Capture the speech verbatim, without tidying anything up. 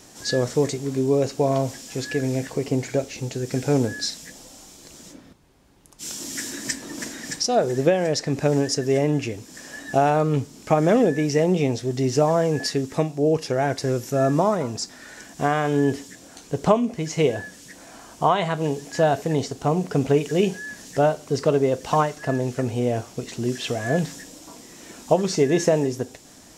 so I thought it would be worthwhile just giving a quick introduction to the components. So, the various components of the engine. Um, primarily these engines were designed to pump water out of uh, mines, and the pump is here. I haven't uh, finished the pump completely, but there's got to be a pipe coming from here which loops around. Obviously this end is the